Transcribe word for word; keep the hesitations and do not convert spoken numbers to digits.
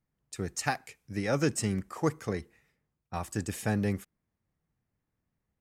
to attack the other team quickly after defending.